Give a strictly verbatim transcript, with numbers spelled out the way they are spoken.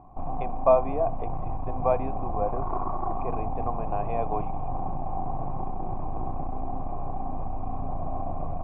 En Pavía existen varios lugares que rinden homenaje a Golgi.